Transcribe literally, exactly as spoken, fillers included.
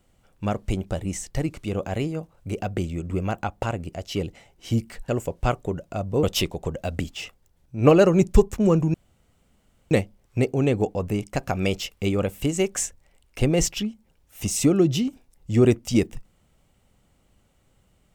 mar piny Paris tarik piero ariyo gi abiriyo dwe mar apar gi achiel hik eluf apar kod ochiko kod abich. Nolero ni thoth mwandu ne ne onego odhi kaka mech e yore physics, chemistry, physiology, yore thieth